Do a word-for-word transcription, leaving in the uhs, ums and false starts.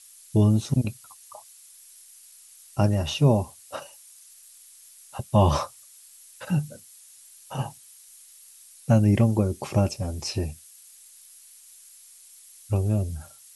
원숭이. 아니야, 쉬워. 어, 나는 이런 거에 굴하지 않지. 그러면